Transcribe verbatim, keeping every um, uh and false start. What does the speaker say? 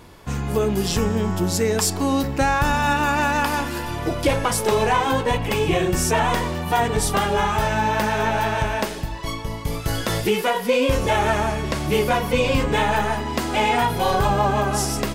Vamos juntos escutar o que a Pastoral da Criança vai nos falar. Viva a vida, viva a vida, é a voz